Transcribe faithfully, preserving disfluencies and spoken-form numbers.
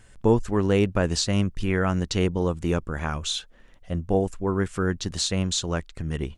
Both were laid by the same peer on the table of the upper house, and both were referred to the same select committee.